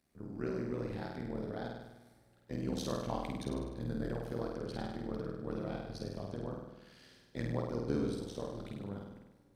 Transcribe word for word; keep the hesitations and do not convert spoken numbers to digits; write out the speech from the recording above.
they're really, really happy where they're at, and you'll start talking to them, and then they don't feel like they're as happy where they're, where they're at as they thought they were. And what they'll do is they'll start looking around.